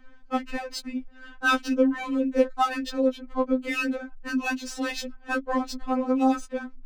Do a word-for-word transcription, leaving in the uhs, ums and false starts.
by Gatsby, after the ruin that by intelligent propaganda and legislation had brought upon Alaska.